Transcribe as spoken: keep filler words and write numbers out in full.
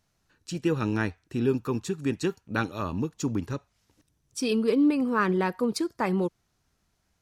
Chi tiêu hàng ngày thì lương công chức viên chức đang ở mức trung bình thấp. Chị Nguyễn Minh Hoàn là công chức tại một